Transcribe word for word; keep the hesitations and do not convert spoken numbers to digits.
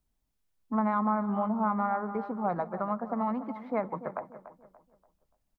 মানে আমার মনে হয় আমার আরো বেশি ভয় লাগবে। তোমার কাছে আমি অনেক কিছু শেয়ার করতে পারি।